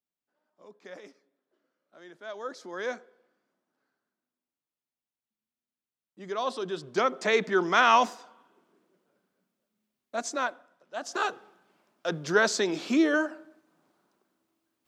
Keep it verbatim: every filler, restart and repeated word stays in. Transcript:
Okay. I mean, if that works for you. You could also just duct tape your mouth. That's not, that's not addressing here.